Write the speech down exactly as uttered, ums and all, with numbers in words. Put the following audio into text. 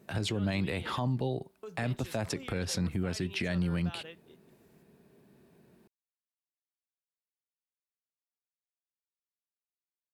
has remained a humble, empathetic person who has a genuine